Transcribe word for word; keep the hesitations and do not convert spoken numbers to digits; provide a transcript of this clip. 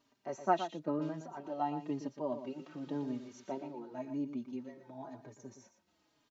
As such, the government's underlying principle of being prudent with its spending will likely be given more emphasis.